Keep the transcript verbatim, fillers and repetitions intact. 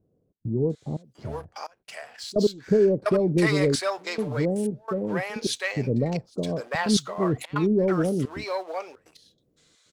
Your podcast. Your podcast. W K X L, W K X L gave away four grandstand tickets to the NASCAR, to the NASCAR Under three oh one race.